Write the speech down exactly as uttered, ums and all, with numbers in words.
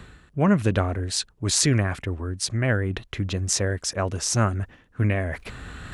One of the daughters was soon afterwards married to Genseric's eldest son, Huneric.